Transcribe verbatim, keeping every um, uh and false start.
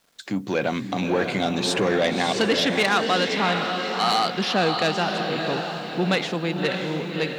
Scooplet. I'm I'm working on this story right now. So this should be out by the time uh, the show goes out to people. We'll make sure we we'll link